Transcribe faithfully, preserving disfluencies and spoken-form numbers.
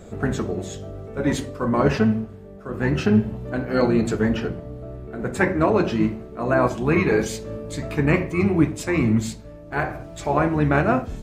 principles. That is promotion, prevention, and early intervention. And the technology allows leaders to connect in with teams at timely manner